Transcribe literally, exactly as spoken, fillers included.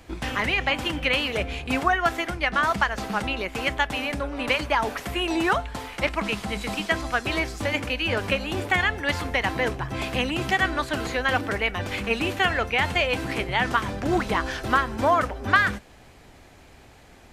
A mí me parece increíble y vuelvo a hacer un llamado para su familia. Si ella está pidiendo un nivel de auxilio, es porque necesita a su familia y sus seres queridos. Que el Instagram no es un terapeuta. El Instagram no soluciona los problemas. El Instagram lo que hace es generar más bulla, más morbo, más